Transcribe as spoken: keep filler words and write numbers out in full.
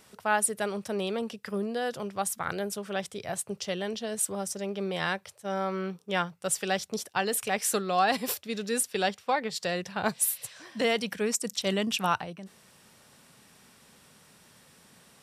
quasi dein Unternehmen gegründet und was waren denn so vielleicht die ersten Challenges? Wo hast du denn gemerkt, ähm, ja, dass vielleicht nicht alles gleich so läuft, wie du das vielleicht vorgestellt hast? Naja, die größte Challenge war eigentlich